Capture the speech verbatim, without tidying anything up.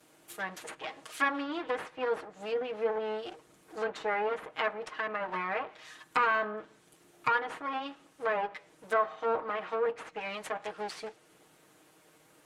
front skin. For me, this feels really, really luxurious every time I wear it. Um, honestly, like the whole, my whole experience at the Hoosuit